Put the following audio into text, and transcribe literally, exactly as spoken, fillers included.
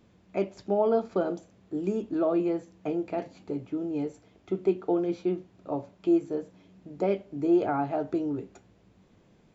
at smaller firms lead lawyers encourage their juniors to take ownership of cases that they are helping with